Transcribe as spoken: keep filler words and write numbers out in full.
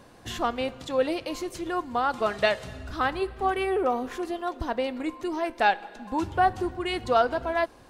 সমেত চলে এসেছিল মা গন্ডার। খানিক পরে রহস্যজনকভাবে মৃত্যু হয় তার। বুধবার দুপুরে জলদাপাড়া